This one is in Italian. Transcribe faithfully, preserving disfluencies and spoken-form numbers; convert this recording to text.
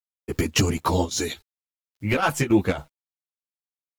le peggiori cose. Grazie Luca.